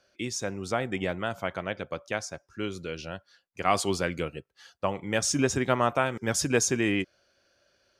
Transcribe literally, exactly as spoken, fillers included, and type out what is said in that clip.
Et ça nous aide également à faire connaître le podcast à plus de gens grâce aux algorithmes. Donc, merci de laisser des commentaires, merci de laisser les,